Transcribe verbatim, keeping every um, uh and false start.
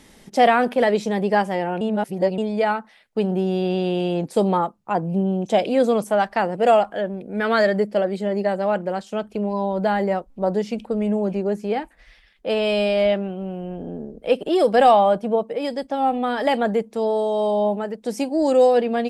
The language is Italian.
C'era anche la vicina di casa che era una mia figlia, quindi insomma, a- cioè, io sono stata a casa, però eh, mia madre ha detto alla vicina di casa, guarda, lascio un attimo Dalia, vado cinque minuti così, eh. E, mm, e io però, tipo, io ho detto a mamma, lei mi ha detto, mi ha detto sicuro, rimani